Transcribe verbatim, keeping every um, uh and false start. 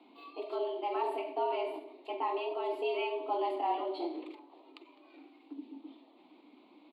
y con demás sectores que también coinciden con nuestra lucha.